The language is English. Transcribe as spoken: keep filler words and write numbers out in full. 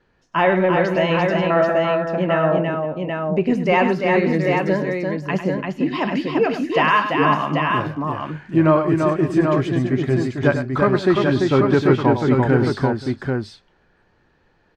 I remember, I remember saying, I remember to her, saying to you know, you know, you know, because Dad was very resistant. I said, I said, you have, you have staff, staff, staff, Mom. You know, you know, it's interesting because that conversation is so difficult because because.